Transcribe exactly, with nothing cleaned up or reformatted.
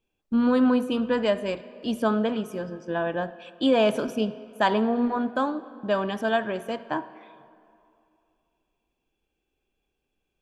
Muy, muy simples de hacer y son deliciosos, la verdad. Y de eso sí, salen un montón de una sola receta.